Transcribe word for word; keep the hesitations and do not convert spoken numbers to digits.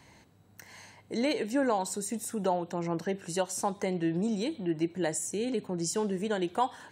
Les violences au Sud-Soudan ont engendré plusieurs centaines de milliers de déplacés. Les conditions de vie dans les camps